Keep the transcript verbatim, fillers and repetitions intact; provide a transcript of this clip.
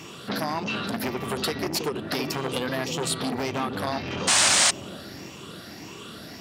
If you're looking for tickets, go to Daytona International Speedway dot com.